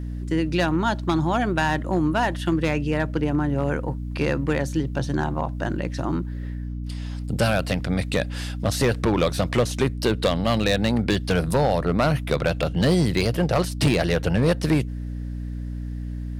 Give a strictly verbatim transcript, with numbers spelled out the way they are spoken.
Glömma att man har en värld, omvärld som reagerar på det man gör och börjar slipa sina vapen liksom. Det där har jag tänkt på mycket. Man ser ett bolag som plötsligt utan anledning byter varumärke och berättar att nej, vi heter inte alls Telia utan nu heter vi